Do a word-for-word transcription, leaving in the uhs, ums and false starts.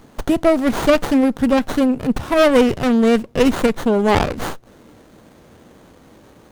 skip over sex and reproduction entirely and live asexual lives.